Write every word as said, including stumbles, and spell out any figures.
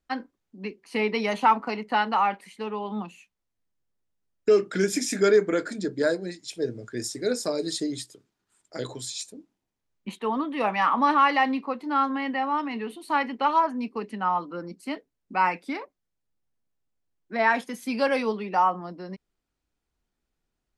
Bir şeyde yaşam kalitende artışlar olmuş. Ya, klasik sigarayı bırakınca bir ay boyunca içmedim ben klasik sigara. Sadece şey içtim. Aykos içtim. İşte onu diyorum yani, ama hala nikotin almaya devam ediyorsun. Sadece daha az nikotin aldığın için belki. Veya işte sigara yoluyla almadığın için.